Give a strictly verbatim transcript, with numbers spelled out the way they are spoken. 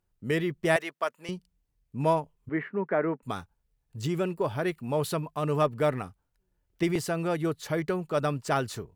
मेरी प्यारी पत्नी, म विष्णुका रूपमा जीवनको हरेक मौसम अनुभव गर्न तिमीसँग यो छैटौँ कदम चाल्छु।